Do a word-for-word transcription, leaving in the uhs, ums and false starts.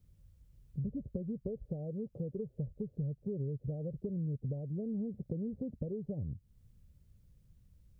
بہٕ پٔزی پٲٹھۍ سارنٕے خٲطرٕ سستہٕ صحت کہِ رٲچھ راوٹھ کٮ۪ن مُتبادلن ہٕنٛز کٔمی سۭتۍ پریشان